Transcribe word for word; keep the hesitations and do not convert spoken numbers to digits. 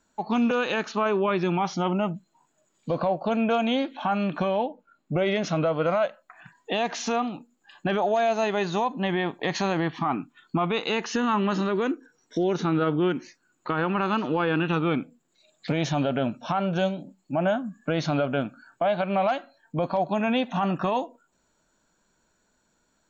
खोन्दो x by y जों मा सानजाबोनो बोखाव खोन्दोनि फानखौ ब्रै जों सानजाबो दाना x जों नैबे y आ जाहैबाय जब नैबे x आ जाहैबाय फान माबे x जों आं मा सानजाबगोन फोर सानजाबगोन गाहायाव मा थागोन y आनो थागोन ब्रै सानजाबदों फानजों माने ब्रै सानजाबदों बाहाय खादों नालाय बोखाव खोन्दोनि फानखौ